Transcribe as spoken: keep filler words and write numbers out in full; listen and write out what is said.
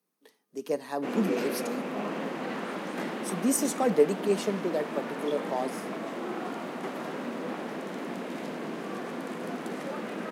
they can have a good lifestyle. So this is called dedication to that particular cause.